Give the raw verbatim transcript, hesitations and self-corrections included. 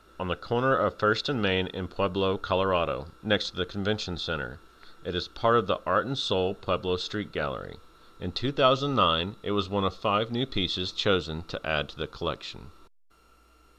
on the corner of First and Main in Pueblo, Colorado, next to the Convention Center. It is part of the Art and Soul Pueblo Street Gallery. In two thousand nine, it was one of five new pieces chosen to add to the collection.